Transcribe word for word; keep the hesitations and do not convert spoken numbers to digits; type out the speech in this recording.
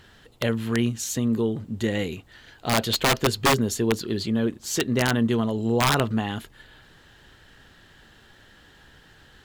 every single day. Uh, to start this business, it was, it was, you know, sitting down and doing a lot of math.